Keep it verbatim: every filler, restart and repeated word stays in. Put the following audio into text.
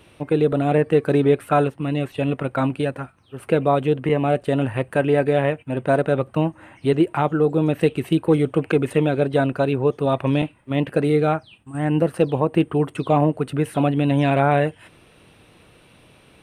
के लिए बना रहे थे। करीब एक साल मैंने उस चैनल पर काम किया था, उसके बावजूद भी हमारा चैनल हैक कर लिया गया है। मेरे प्यारे प्यारे भक्तों, यदि आप लोगों में से किसी को यूट्यूब के विषय में अगर जानकारी हो तो आप हमें कमेंट करिएगा। मैं अंदर से बहुत ही टूट चुका हूँ, कुछ भी समझ में नहीं आ रहा है।